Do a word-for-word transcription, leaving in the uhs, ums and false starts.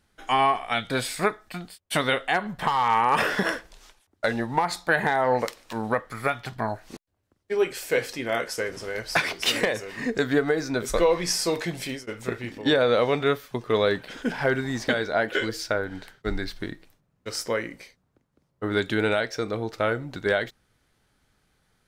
are a disruptance to the Empire, and you must be held representable. Be like fifteen accents in an episode. It's amazing. It'd be amazing if it's got to be so confusing for people. Yeah, I wonder if folk are like, how do these guys actually sound when they speak? Just like, or were they doing an accent the whole time? Did they actually?